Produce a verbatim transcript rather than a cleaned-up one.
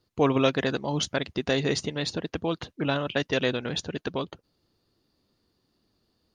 Poolvõlakirjade mahust märgiti täis Eesti investorite poolt, ülejäänud Läti ja Leedu investorite poolt.